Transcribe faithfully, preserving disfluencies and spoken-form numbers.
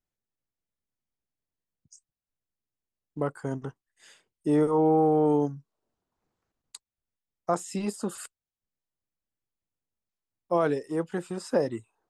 Bacana. Eu assisto. Olha, eu prefiro série.